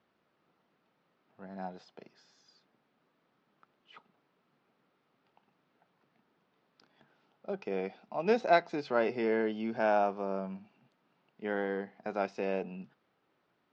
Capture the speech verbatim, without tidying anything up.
Ran out of space. Okay, on this axis right here, you have um, your, as I said,